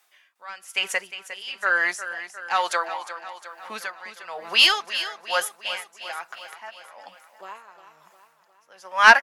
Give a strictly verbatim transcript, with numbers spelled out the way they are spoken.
Ron states that he favors Elder Wong, whose original wielder was Antioch Peveril. Wow. So there's a lot of